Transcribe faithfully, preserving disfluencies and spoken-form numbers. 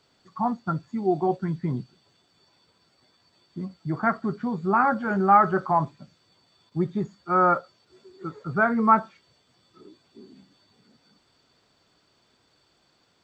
constant c will go to infinity. See? You have to choose larger and larger constants, which is uh, very much